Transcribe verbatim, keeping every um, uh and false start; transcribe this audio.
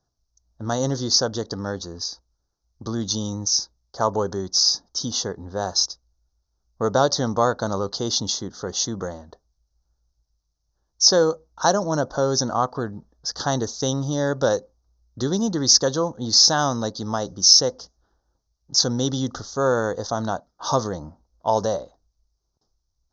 And my interview subject emerges. Blue jeans, cowboy boots, t-shirt and vest. We're about to embark on a location shoot for a shoe brand. So, I don't want to pose an awkward kind of thing here, but do we need to reschedule? You sound like you might be sick, so maybe you'd prefer if I'm not hovering all day.